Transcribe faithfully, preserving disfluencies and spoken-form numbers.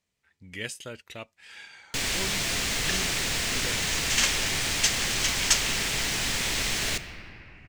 Gaslight Club. Und